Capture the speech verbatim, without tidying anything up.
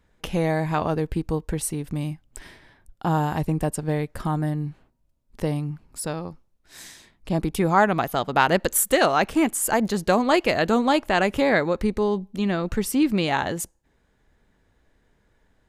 care how other people perceive me. Uh, I think that's a very common thing. So can't be too hard on myself about it, but still, I can't, I just don't like it. I don't like that I care what people, you know, perceive me as.